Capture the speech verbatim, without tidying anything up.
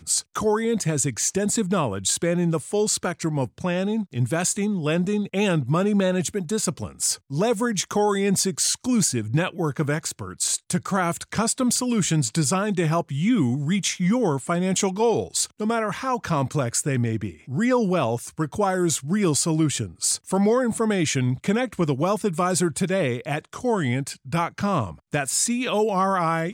Corient has extensive knowledge spanning the full spectrum of planning, investing, lending, and money management disciplines. Leverage Corient's exclusive network of experts to craft custom solutions designed to help you reach your financial goals, no matter how complex they may be. Real wealth requires real solutions. For more information, connect with a wealth advisor today at corient dot com. That's C O R I